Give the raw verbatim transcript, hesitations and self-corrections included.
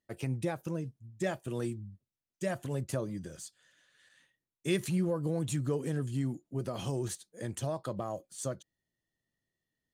I can definitely, definitely, definitely tell you this. If you are going to go interview with a host and talk about such